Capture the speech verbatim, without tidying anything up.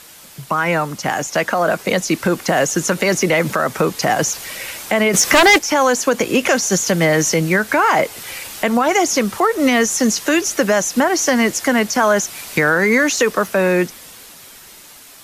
biome test. I call it a fancy poop test. It's a fancy name for a poop test. And it's going to tell us what the ecosystem is in your gut. And why that's important is since food's the best medicine, it's going to tell us, here are your superfoods.